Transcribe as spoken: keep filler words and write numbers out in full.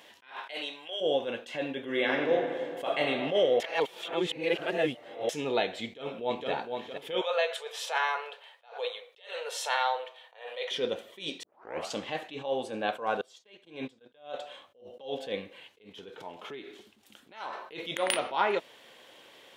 at any more than a ten degree angle for any more in the legs. You don't want that. Fill the legs with sand, that way you deaden the sound, and make sure the feet have some hefty holes in there for either staking into the dirt or bolting into the concrete. Now, if you don't want to buy your